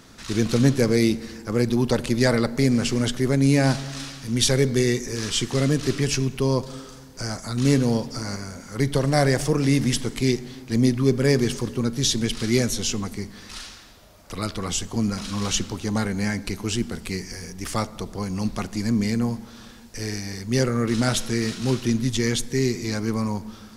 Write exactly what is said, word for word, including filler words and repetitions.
Eventualmente avrei, avrei dovuto archiviare la penna su una scrivania, e mi sarebbe eh, sicuramente piaciuto eh, almeno eh, ritornare a Forlì, visto che le mie due brevi e sfortunatissime esperienze, insomma, che tra l'altro la seconda non la si può chiamare neanche così perché eh, di fatto poi non partì nemmeno, eh, mi erano rimaste molto indigeste e avevano